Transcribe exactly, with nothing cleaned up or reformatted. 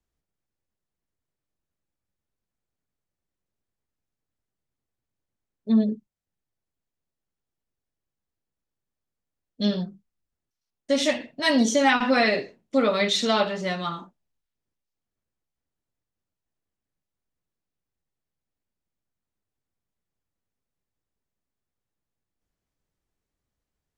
嗯嗯，但是那你现在会不容易吃到这些吗？